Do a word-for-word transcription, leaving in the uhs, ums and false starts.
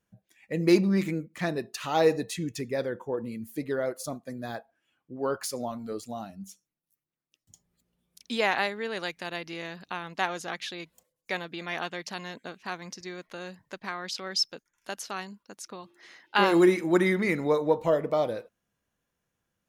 And maybe we can kind of tie the two together, Courtney, and figure out something that works along those lines. Yeah, I really like that idea. Um, that was actually going to be my other tenet of having to do with the, the power source, but that's fine. That's cool. Um, Wait, what do you, what do you mean? What, what part about it?